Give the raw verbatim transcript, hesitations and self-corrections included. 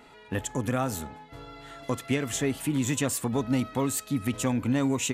Lecz od razu, od pierwszej chwili życia swobodnej Polski wyciągnęło się